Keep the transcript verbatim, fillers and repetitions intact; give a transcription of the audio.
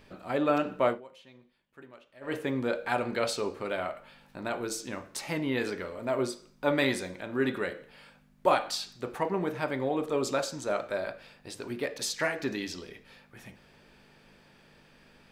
I learned by watching pretty much everything that Adam Gussell put out, and that was, you know, ten years ago, and that was amazing and really great. But the problem with having all of those lessons out there is that we get distracted easily. We think,